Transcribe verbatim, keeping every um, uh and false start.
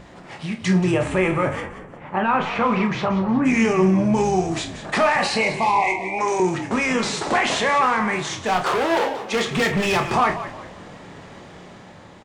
You do me a favor, and I'll show you some real moves. Classified moves. Real special army stuff. Cool. Just get me a part.